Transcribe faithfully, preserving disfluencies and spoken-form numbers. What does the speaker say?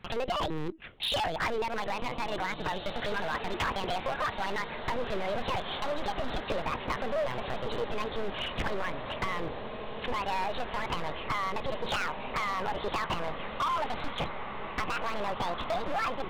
in the day. Sherry. I remember my grandparents having a glass of barley crystal cream on the rocks every goddamn day at four o'clock, so I'm not unfamiliar with sherry. And when you get to the history of that stuff, when Louis was first introduced in nineteen twenty-one, um, by the Gilson family, um, the Peterson Chow, um, or the Chow family, all of the features of that wine in those days, it was the